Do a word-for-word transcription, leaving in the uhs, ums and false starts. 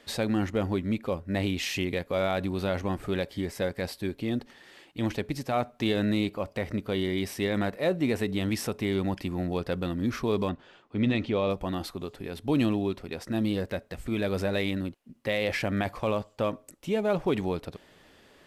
szegmensben, hogy mik a nehézségek a rádiózásban, főleg hírszerkesztőként. Én most egy picit áttérnék a technikai részére, mert eddig ez egy ilyen visszatérő motívum volt ebben a műsorban, hogy mindenki arra panaszkodott, hogy ez bonyolult, hogy azt nem értette, főleg az elején, hogy teljesen meghaladta. Ti ezzel hogy voltatok?